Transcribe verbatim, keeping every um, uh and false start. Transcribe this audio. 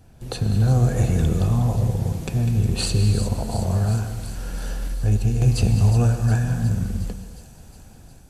To lay low, can you see your aura radiating all around?